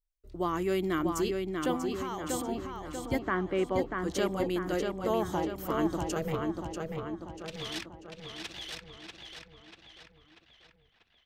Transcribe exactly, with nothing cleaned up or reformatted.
華裔男子鍾浩松一旦被捕，佢將會面對多項販毒罪名。